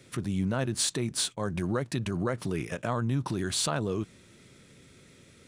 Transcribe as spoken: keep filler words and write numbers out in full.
for the United States are directed directly at our nuclear silo.